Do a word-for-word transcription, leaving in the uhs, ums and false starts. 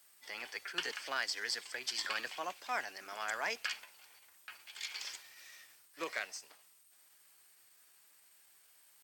Thing if the crew that flies her is afraid she's going to fall apart on them, am I right? Look, Anderson.